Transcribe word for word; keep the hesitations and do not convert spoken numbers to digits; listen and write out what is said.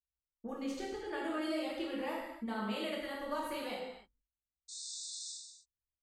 உன் இஷ்டத்துக்கு நடுவழியில இறக்கி விடுற, நான் மேலிடத்துல புகார் செய்வேன்.